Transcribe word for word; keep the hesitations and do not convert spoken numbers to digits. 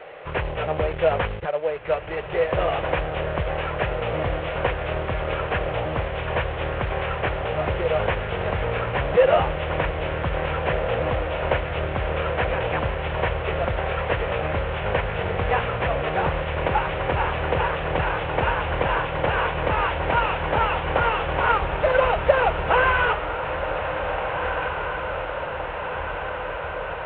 Gotta wake up, gotta wake up, get, get up. Get up, get up.